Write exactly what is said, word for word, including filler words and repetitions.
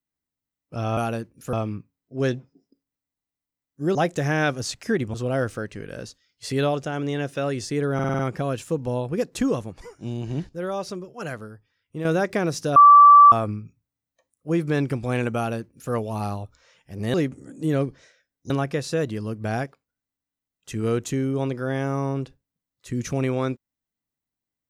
uh, about it. For, um, would really like to have a security blanket, is what I refer to it as. You see it all the time in the N F L. You see it around college football. We got two of them mm-hmm. that are awesome, but whatever. You know, that kind of stuff. Um, we've been complaining about it for a while. And then, you know, and like I said, you look back, two oh two on the ground, two twenty-one